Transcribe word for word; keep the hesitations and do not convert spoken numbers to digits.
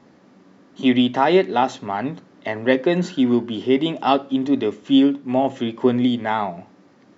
he retired last month and reckons he will be heading out into the field more frequently now